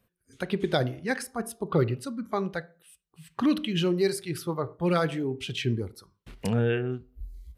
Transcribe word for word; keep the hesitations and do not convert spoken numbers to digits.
Takie pytanie, jak spać spokojnie? Co by pan tak w krótkich żołnierskich słowach poradził przedsiębiorcom?